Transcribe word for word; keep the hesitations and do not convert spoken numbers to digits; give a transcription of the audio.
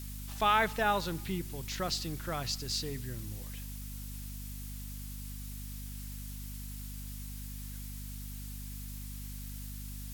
five thousand people trusting Christ as Savior and Lord.